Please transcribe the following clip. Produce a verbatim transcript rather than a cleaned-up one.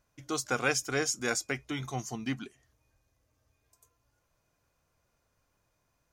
Hábitos terrestres de aspecto inconfundible.